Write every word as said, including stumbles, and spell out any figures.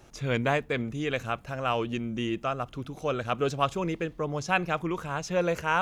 เชิญได้เต็มที่เลยครับทางเรายินดีต้อนรับทุกๆคนเลยครับโดยเฉพาะช่วงนี้เป็นโปรโมชั่นครับคุณลูกค้าเชิญเลยครับ